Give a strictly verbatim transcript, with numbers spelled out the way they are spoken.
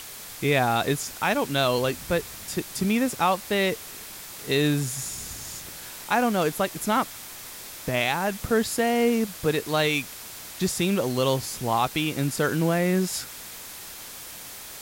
Yeah, it's I don't know, like, but to to me this outfit is I don't know, it's like it's not bad per se, but it like just seemed a little sloppy in certain ways.